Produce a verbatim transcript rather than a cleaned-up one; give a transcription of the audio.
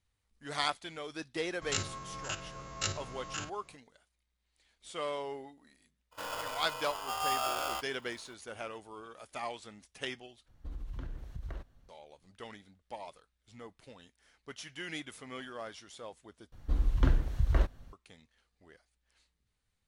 You have to know the database structure of what you're working with. So, you know, I've dealt with, table, with databases that had over a thousand tables. All of them. Don't even bother. There's no point. But you do need to familiarize yourself with the working with.